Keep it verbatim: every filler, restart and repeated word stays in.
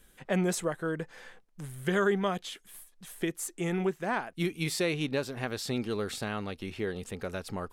And this record very much f- fits in with that. You you say he doesn't have a singular sound like you hear and you think, oh, that's Mark